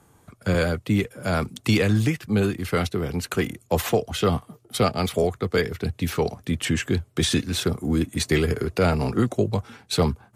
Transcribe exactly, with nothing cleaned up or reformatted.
Uh, de, uh, de er lidt med i Første Verdenskrig og får så, så ans frugter bagefter. De får de tyske besiddelser ude i Stillehavet. Der er nogle øgrupper, som